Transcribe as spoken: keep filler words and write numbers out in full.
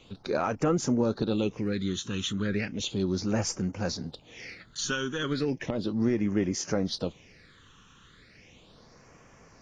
I'd done some work at a local radio station where the atmosphere was less than pleasant. So there was all kinds of really, really strange stuff.